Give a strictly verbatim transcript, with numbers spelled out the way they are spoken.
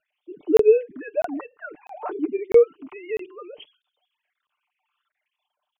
Neden neden hangi görsün diye yayınlanır.